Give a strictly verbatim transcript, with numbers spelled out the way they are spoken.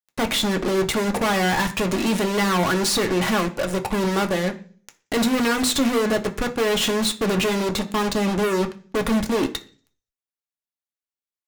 affectionately to inquire after the even now uncertain health of the Queen Mother, and to announce to her that the preparations for the journey to Fontainebleau were complete.